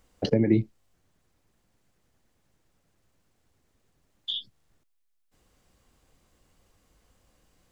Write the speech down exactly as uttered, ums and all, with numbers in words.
هتعمل ايه؟